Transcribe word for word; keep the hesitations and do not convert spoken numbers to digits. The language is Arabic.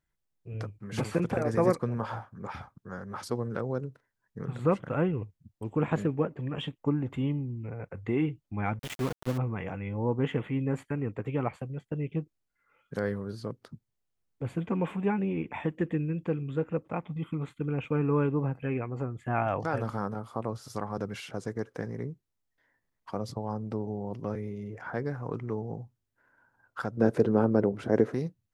طب مم. مش بس المفروض انت حاجة زي دي يعتبر تكون مح... مح... محسوبة من الأول؟ يقول لك مش بالظبط، عارف. ايوه. ويكون مم. حاسب وقت مناقشه كل تيم آه، قد ايه، وما يعديش الوقت ده مهما، يعني هو باشا في ناس تانية، انت تيجي على حساب ناس تانية كده. أيوه بالظبط. بس انت المفروض يعني حته ان انت المذاكره بتاعته دي خلصت منها شويه، اللي هو يا دوب هتراجع مثلا ساعه او لا أنا حاجه. خ- أنا خلاص الصراحة ده مش هذاكر تاني ليه. خلاص هو عنده والله حاجة هقول له خدناها في المعمل ومش عارف ايه،